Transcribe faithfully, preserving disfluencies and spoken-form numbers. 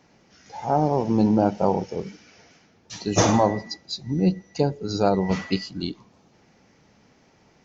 Tḥeṛṛeḍ melmi ara tawḍeḍ, tejjmeḍ-tt, segmi akka tzerrbeḍ tikli.